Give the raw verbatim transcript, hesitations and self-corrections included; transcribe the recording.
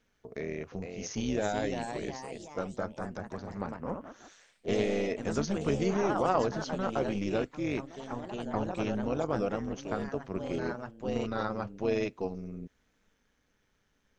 eh, fungicida y pues tantas, tantas cosas más, ¿no? Eh, entonces pues dije, wow, esa es una habilidad que, aunque no la valoramos tanto porque uno nada más puede con